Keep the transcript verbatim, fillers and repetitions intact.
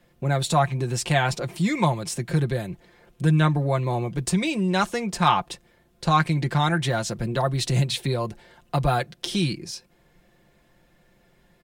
when I was talking to this cast a few moments that could have been the number one moment. But to me, nothing topped talking to Connor Jessup and Darby Stanchfield about keys.